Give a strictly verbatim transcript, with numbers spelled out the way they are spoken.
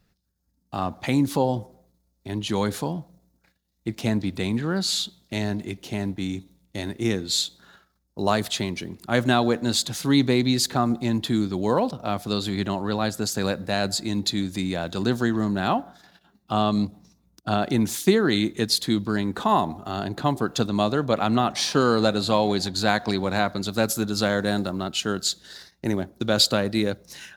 uh, painful and joyful. It can be dangerous, and it can be and is life-changing. I have now witnessed three babies come into the world. Uh, for those of you who don't realize this, they let dads into the uh, delivery room now. Um, uh, in theory, it's to bring calm uh, and comfort to the mother, but I'm not sure that is always exactly what happens. If that's the desired end, I'm not sure it's, anyway, the best idea.